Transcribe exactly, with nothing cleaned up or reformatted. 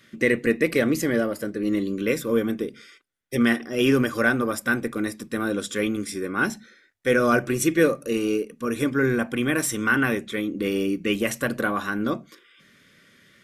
interpreté que a mí se me da bastante bien el inglés. Obviamente se me ha ido mejorando bastante con este tema de los trainings y demás. Pero al principio, eh, por ejemplo, la primera semana de, train, de, de ya estar trabajando,